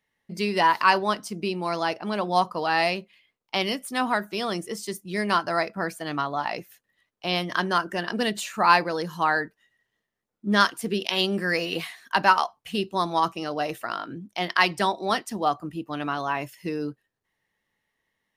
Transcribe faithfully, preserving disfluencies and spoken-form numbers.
do that. I want to be more like, I'm going to walk away, and it's no hard feelings. It's just, you're not the right person in my life. And I'm not going to, I'm going to try really hard not to be angry about people I'm walking away from. And I don't want to welcome people into my life who